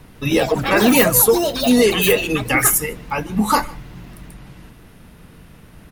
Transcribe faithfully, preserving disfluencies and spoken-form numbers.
Podía comprar lienzo y debía limitarse a dibujar.